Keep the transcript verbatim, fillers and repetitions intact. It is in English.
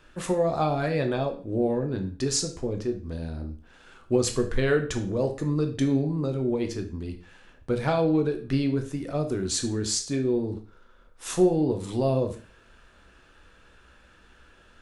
Therefore I, an outworn and disappointed man, was prepared to welcome the doom that awaited me. But how would it be with the others who were still full of love